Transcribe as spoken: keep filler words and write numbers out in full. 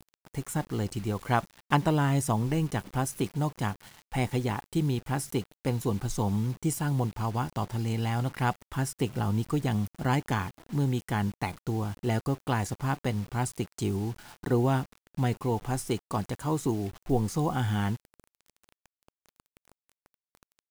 เท็กซัสเลยทีเดียวครับอันตรายสองเด้งจากพลาสติกนอกจากแพร่ขยะที่มีพลาสติกเป็นส่วนผสมที่สร้างมลภาวะต่อทะเลแล้วนะครับพลาสติกเหล่านี้ก็ยังร้ายกาจเมื่อมีการแตกตัวแล้วก็กลายสภาพเป็นพลาสติกจิ๋วหรือว่าไมโครพลาสติกก่อนจะเข้าสู่ห่วงโซ่อาหาร